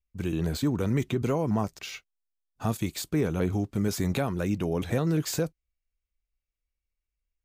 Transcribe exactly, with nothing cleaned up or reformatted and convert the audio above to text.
Brynäs gjorde en mycket bra match. Han fick spela ihop med sin gamla idol Henrik Seth.